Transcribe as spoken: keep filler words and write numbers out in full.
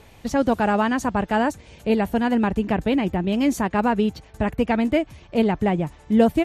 Tres autocaravanas aparcadas en la zona del Martín Carpena y también en Sacaba Beach, prácticamente en la playa. Lo cierto